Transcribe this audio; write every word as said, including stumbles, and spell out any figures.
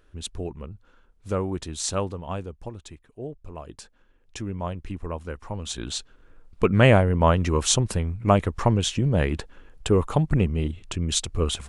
Miss Portman, though it is seldom either politic or polite to remind people of their promises, but may I remind you of something like a promise you made to accompany me to Mister Percival